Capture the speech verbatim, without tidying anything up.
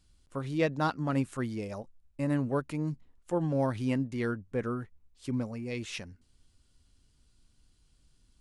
for he had not money for Yale, and in working for more he endured bitter humiliation.